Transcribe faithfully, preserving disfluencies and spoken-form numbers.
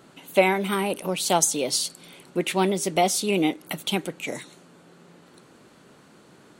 Fahrenheit or Celsius? Which one is the best unit of temperature?